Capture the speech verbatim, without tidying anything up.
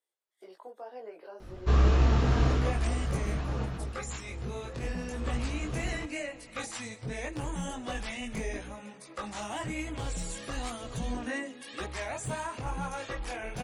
Il comparait les grâces de l'église.